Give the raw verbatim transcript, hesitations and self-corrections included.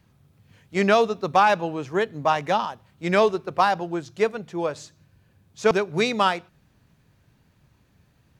You know that the Bible was written by God. You know that the Bible was given to us so that we might